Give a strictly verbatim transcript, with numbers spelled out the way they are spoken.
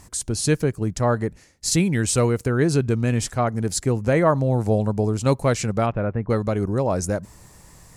specifically target seniors. So if there is a diminished cognitive skill, they are more vulnerable. There's no question about that. I think everybody would realize that.